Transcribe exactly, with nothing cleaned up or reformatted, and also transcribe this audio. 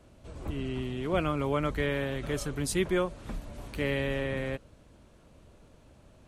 Y bueno, lo bueno que, que es el principio, que